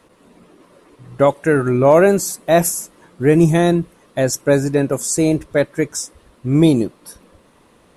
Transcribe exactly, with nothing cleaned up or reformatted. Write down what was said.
Doctor Lawrence F. Renihan as president of Saint Patrick's, Maynooth.